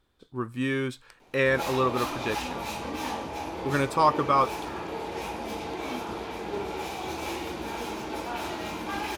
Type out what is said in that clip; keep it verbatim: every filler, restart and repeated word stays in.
reviews, and a little bit of predictions. We're going to talk about